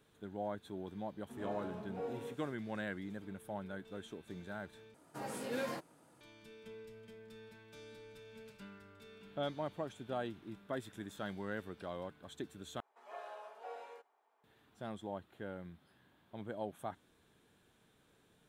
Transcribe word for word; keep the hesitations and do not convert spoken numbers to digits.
to the right, or they might be off the island, and if you're going to be in one area, you're never going to find those, those sort of things out. Um, my approach today is basically the same wherever I go. I, I stick to the same. Sounds like um, I'm a bit old-fashioned.